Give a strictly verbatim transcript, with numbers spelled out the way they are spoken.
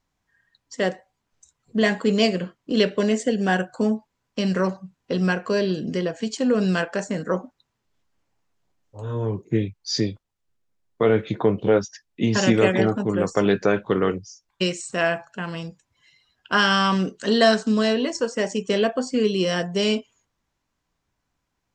O sea, blanco y negro. Y le pones el marco en rojo. El marco del, de la ficha lo enmarcas en rojo Ah, ok, sí, para que contraste y para que siga haga el como con la contraste. paleta de colores. Exactamente. Am, los muebles, o sea, si tienes la posibilidad de